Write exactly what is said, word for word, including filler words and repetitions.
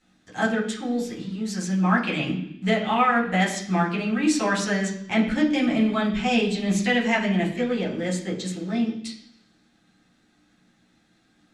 other tools that he uses in marketing that are best marketing resources and put them in one page. And instead of having an affiliate list that just linked